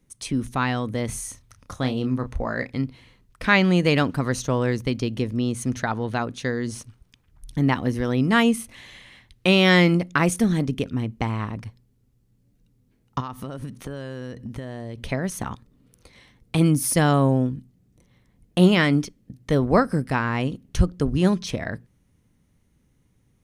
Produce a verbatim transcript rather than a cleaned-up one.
to file this claim report. And kindly, they don't cover strollers. They did give me some travel vouchers, and that was really nice. And I still had to get my bag off of the the carousel. And so, and the worker guy took the wheelchair